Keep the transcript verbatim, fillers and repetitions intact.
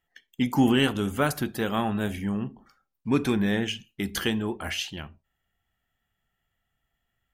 Ils couvrirent de vastes terrains en avions, motoneiges et traîneaux à chiens.